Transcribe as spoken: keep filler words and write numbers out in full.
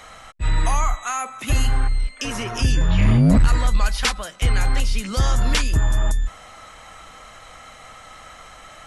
R I P Eazy-E. I love my chopper and I think she love me.